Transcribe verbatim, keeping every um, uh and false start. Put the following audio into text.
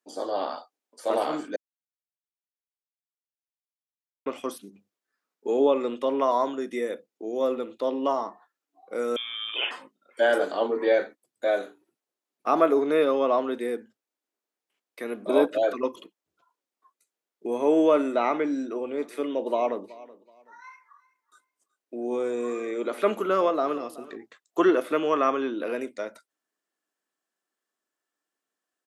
وصنع وصنع افلام حسني، وهو اللي مطلع عمرو دياب، وهو اللي مطلع آه فعلا عمرو دياب فعلا عمل اغنيه هو لعمرو دياب كانت اه بدايه فعلا انطلاقته، وهو اللي عامل اغنيه فيلم بالعربي، و- والافلام كلها هو اللي عاملها اصلا كده، كل الافلام هو اللي عامل الاغاني بتاعتها.